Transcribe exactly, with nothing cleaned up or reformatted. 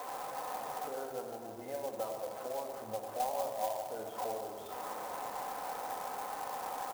There is a museum about the fallen from the fallen officers' quarters.